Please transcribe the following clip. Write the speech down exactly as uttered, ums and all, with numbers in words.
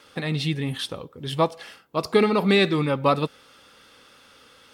en energie erin gestoken. Dus wat, wat kunnen we nog meer doen, Bart? Wat...